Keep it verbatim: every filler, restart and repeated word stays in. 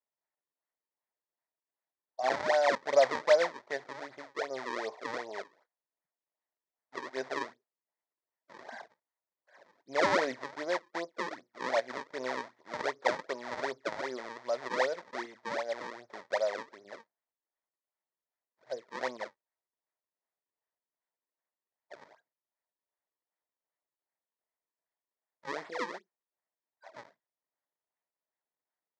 Ah, por la culpa de que esto es muy simple en los videojuegos. Porque eso... No, lo difícil es puto, me imagino que en un recado con un río y un Smash Brothers y te hagan un insultar a veces, ¿no? Ay, ¿cómo no? ¿En serio?